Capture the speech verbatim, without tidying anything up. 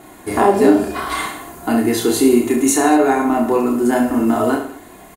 हजुर अनि त्यसपछि त्यति साह्रो आमा बोल्न त जान्नुहुन्न होला